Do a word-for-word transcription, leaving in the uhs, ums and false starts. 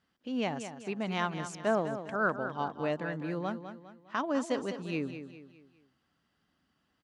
P S. We've been having a spell of terrible hot weather in Beulah. How is it with you?